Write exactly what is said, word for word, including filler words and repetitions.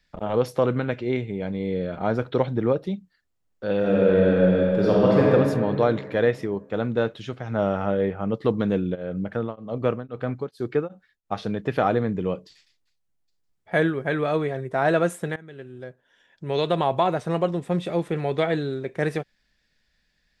انا بس طالب منك ايه يعني، عايزك تروح دلوقتي أه تظبط لي انت بس موضوع الكراسي والكلام ده، تشوف احنا هي- هنطلب من ال- المكان اللي هنأجر منه كام كرسي وكده عشان نتفق عليه من دلوقتي. حلو حلو قوي، يعني تعالى بس نعمل ال- الموضوع ده مع بعض، عشان انا برضو مفهمش قوي في الموضوع الكراسي.